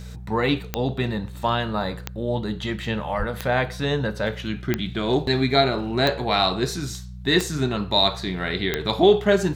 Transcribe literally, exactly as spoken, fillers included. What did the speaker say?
break open and find like old Egyptian artifacts in. That's actually pretty dope. Then we got a let, wow, this is, this is an unboxing right here. The whole present